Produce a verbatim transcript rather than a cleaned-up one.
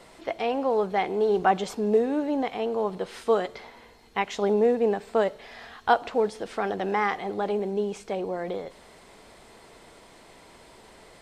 The angle of that knee, by just moving the angle of the foot, actually moving the foot up towards the front of the mat and letting the knee stay where it is.